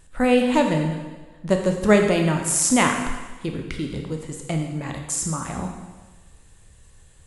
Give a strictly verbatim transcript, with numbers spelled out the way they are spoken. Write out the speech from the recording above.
Pray heaven that the thread may not snap, he repeated with his enigmatic smile.